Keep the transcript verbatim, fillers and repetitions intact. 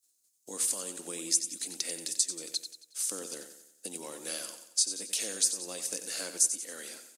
or find ways that you can tend to it further than you are now, so that it cares for the life that inhabits the area.